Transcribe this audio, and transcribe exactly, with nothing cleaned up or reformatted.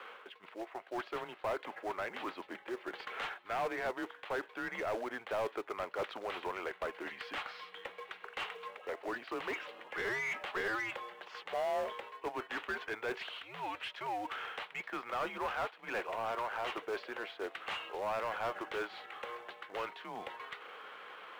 Before from four seventy-five to four ninety was a big difference. Now they have it five thirty. I wouldn't doubt that the Nankatsu one is only like five thirty-six, five forty. So it makes very, very small of a difference, and that's huge too, because now you don't have to be like, oh, I don't have the best intercept, oh, I don't have the best one two.